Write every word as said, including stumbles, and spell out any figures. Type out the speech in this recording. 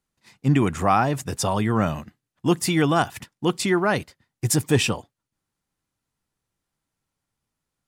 into a drive that's all your own. Look to your left. Look to your right. It's official.